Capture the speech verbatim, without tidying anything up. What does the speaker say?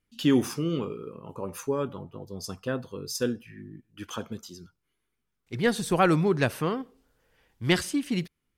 qui est au fond, euh, encore une fois, dans, dans, dans un cadre, celle du, du pragmatisme. Eh bien, ce sera le mot de la fin. Merci Philippe.